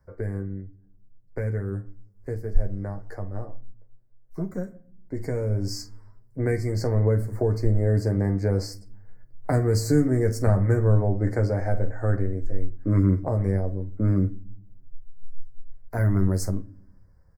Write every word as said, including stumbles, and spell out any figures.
been better if it had not come out. Okay. Because making someone wait for fourteen years and then just, I'm assuming it's not memorable because I haven't heard anything mm-hmm. on the album. Mm-hmm. I remember some